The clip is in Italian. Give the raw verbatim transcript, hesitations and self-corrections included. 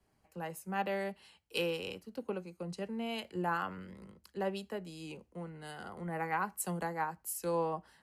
Lives Matter e tutto quello che concerne la, la vita di un, una ragazza, un ragazzo